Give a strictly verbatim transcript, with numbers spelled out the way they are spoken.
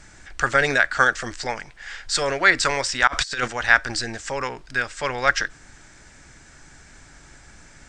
preventing that current from flowing. So in a way, it's almost the opposite of what happens in the photo the photoelectric.